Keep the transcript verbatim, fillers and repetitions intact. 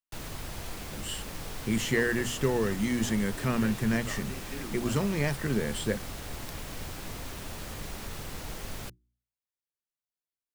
He shared his story using a common connection. It was only after this that